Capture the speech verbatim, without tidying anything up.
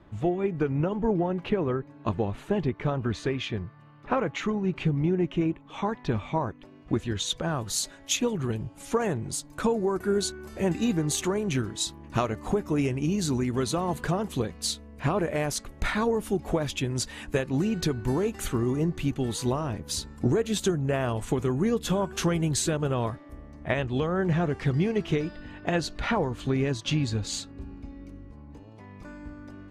Void the number one killer of authentic conversation. How to truly communicate heart to heart with your spouse, children, friends, co-workers, and even strangers. How to quickly and easily resolve conflicts. How to ask powerful questions that lead to breakthrough in people's lives. Register now for the Real Talk Training Seminar and learn how to communicate as powerfully as Jesus.